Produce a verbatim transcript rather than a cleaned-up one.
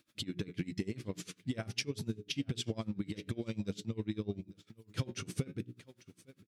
you would agree, Dave, of, yeah, I've chosen the cheapest one, we get going, there's no real cultural fit, but cultural fit.